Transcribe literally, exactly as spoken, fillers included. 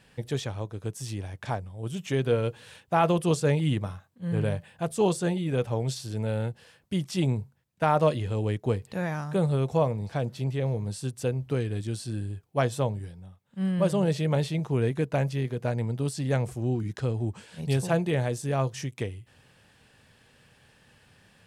就小豪哥哥自己来看，我就觉得大家都做生意嘛，嗯、对不对？那做生意的同时呢，毕竟大家都要以和为贵，对啊。更何况你看，今天我们是针对的就是外送员啊，嗯，外送员其实蛮辛苦的，一个单接一个单，你们都是一样服务于客户，你的餐点还是要去给。